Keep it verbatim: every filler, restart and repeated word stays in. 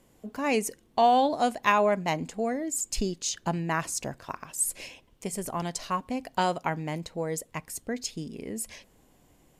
Guys, all of our mentors teach a masterclass. This is on a topic of our mentors' expertise.